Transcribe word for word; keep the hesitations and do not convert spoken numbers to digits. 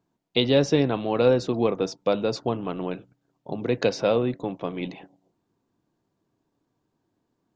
Ella se enamora de su guardaespaldas Juan Manuel, hombre casado y con familia.